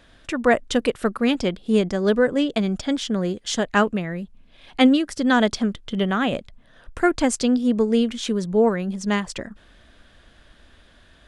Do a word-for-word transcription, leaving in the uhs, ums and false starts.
Mister Brett took it for granted he had deliberately and intentionally shut out Mary, and Mewks did not attempt to deny it, protesting he believed she was boring his master.